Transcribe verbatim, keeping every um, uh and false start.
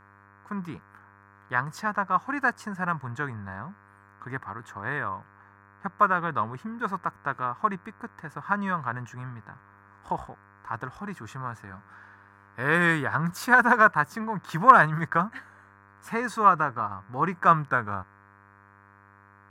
쿤디, 양치하다가 허리 다친 사람 본 적 있나요? 그게 바로 저예요. 혓바닥을 너무 힘줘서 닦다가 허리 삐끗해서 한의원 가는 중입니다. 허허, 다들 허리 조심하세요. 에이, 양치하다가 다친 건 기본 아닙니까? 세수하다가, 머리 감다가